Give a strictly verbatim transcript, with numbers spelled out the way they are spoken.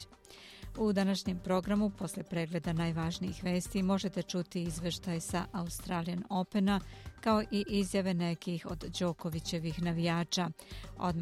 U današnjem programu, posle pregleda najvažnijih vesti, možete čuti izveštaj sa Australian Opena, kao i izjave nekih od Đokovićevih navijača. Odmah